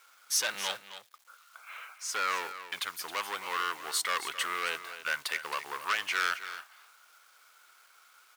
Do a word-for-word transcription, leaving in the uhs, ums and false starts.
Sentinel. So, in terms of leveling order, we'll start with Druid, then take a level of Ranger,